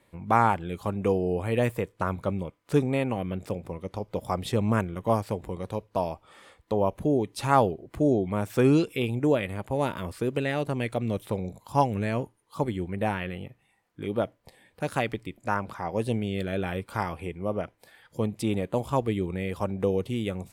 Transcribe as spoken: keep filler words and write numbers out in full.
บ้านหรือคอนโดให้ได้เสร็จตามกำหนดซึ่งแน่นอนมันส่งผลกระทบต่อความเชื่อมั่นแล้วก็ส่งผลกระทบต่อตัวผู้เช่าผู้มาซื้อเองด้วยนะครับเพราะว่าอ้าวซื้อไปแล้วทำไมกำหนดส่งห้องแล้วเข้าไปอยู่ไม่ได้อะไรเงี้ยหรือแบบถ้าใครไปติดตามข่าวก็จะมีหลายๆข่าวเห็นว่าแบบคนจีนเนี่ยต้องเข้าไปอยู่ในคอนโดที่ยัง